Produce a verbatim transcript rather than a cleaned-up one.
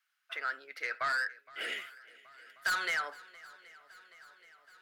watching on YouTube are thumbnails